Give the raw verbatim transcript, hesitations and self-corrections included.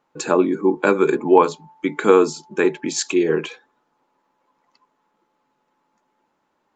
tell you whoever it was because they'd be scared.